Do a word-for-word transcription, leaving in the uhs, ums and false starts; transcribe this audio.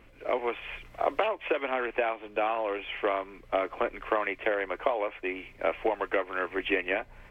Uh, was about seven hundred thousand dollars from uh, Clinton crony Terry McAuliffe, the uh, former governor of Virginia.